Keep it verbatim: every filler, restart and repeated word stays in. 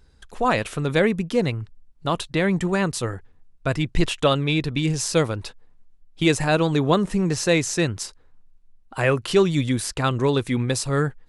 quiet from the very beginning, not daring to answer, but he pitched on me to be his servant. He has had only one thing to say since. "I'll kill you, you scoundrel, if you miss her,"